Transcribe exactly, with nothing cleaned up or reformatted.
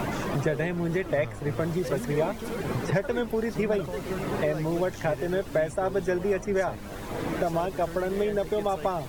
जॾहिं मुंहिंजे tax refund जी प्रक्रिया झटि में पूरी थी वई ऐं मूं वटि खाते में पैसा बि जल्दी अची विया त मां कपिड़नि में ई न पियो मापां।